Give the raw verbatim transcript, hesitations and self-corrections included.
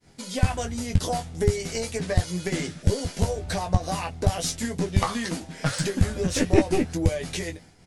Jammerlige krop ved ikke hvad den ved. Ro på kammerat, der er styr på dit liv. Det lyder som om du er et kendt